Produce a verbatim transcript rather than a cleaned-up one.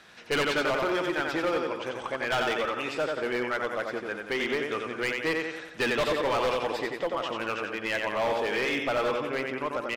El Observatorio Financiero del Consejo General de Economistas prevé una contracción del P I B en dos mil veinte del doce coma dos por ciento, más o menos en línea con la O C D E, y para dos mil veintiuno también